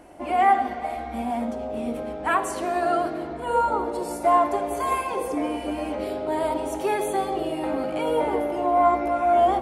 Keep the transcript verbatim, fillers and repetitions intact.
Yeah, and if that's true, you'll just have to taste me when he's kissing you. If you're all forever.